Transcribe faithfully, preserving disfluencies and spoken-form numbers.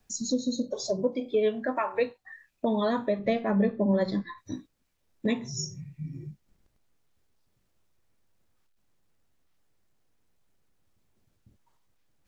susu-susu tersebut dikirim ke pabrik pengolah P T Pabrik Pengolah Jakarta. Next.